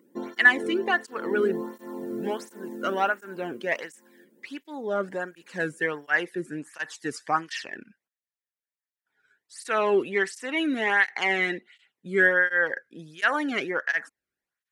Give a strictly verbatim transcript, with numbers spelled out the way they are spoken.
And I think that's what really most of the, a lot of them don't get is people love them because their life is in such dysfunction. So you're sitting there and you're yelling at your ex